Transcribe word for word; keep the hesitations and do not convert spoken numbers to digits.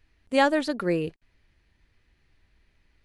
The others agreed.